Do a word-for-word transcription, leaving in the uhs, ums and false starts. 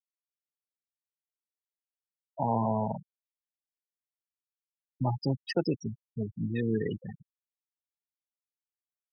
ああ、まあ、どっちかというと、そうですね、ジブリみたいな。